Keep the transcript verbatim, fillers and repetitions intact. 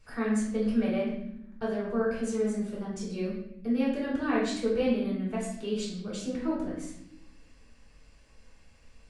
Crimes have been committed, other work has arisen for them to do, and they have been obliged to abandon an investigation which seemed hopeless.